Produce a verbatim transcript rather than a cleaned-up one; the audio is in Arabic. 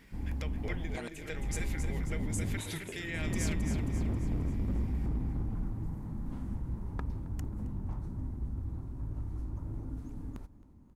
طب قول لي دلوقتي انت لو مسافر لو سافرت تركيا هتصرف